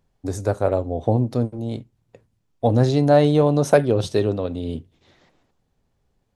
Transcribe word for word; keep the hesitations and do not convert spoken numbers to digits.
です。だからもう本当に同じ内容の作業をしてるのに、